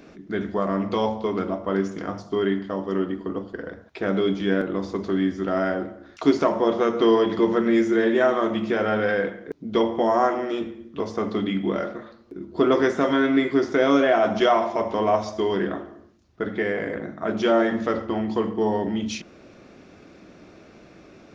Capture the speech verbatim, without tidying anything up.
del quarantotto, della Palestina storica, ovvero di quello che, che ad oggi è lo Stato di Israele. Questo ha portato il governo israeliano a dichiarare dopo anni lo stato di guerra. Quello che sta avvenendo in queste ore ha già fatto la storia, perché ha già inferto un colpo micidiale